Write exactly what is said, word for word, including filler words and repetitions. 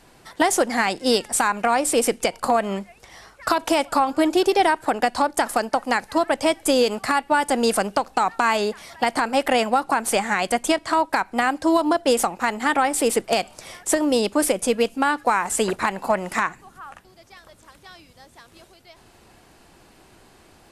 และสูญหายอีกสามร้อยสี่สิบเจ็ดคนขอบเขตของพื้นที่ที่ได้รับผลกระทบจากฝนตกหนักทั่วประเทศจีนคาดว่าจะมีฝนตกต่อไปและทำให้เกรงว่าความเสียหายจะเทียบเท่ากับน้ำท่วมเมื่อปี สองพันห้าร้อยสี่สิบเอ็ด ซึ่งมีผู้เสียชีวิตมากกว่า สี่พัน คนค่ะ